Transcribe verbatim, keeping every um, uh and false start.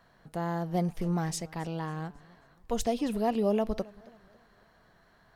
τα δεν θυμάσαι καλά, πως τα έχεις βγάλει όλα από το